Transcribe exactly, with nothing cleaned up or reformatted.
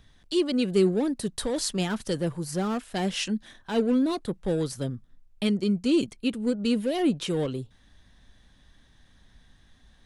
Even if they want to toss me after the hussar fashion, I will not oppose them, and indeed it would be very jolly.